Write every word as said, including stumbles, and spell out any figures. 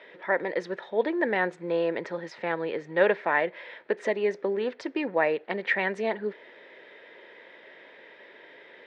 The department is withholding the man's name until his family is notified, but said he is believed to be white and a transient who